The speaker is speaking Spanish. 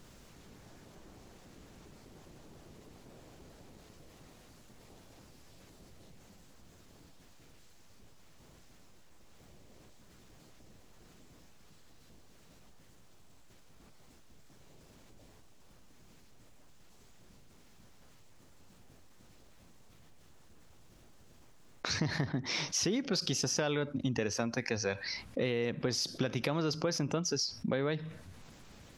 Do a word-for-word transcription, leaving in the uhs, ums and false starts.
Sí, pues quizás sea algo interesante que hacer. Eh, pues platicamos después entonces. Bye bye.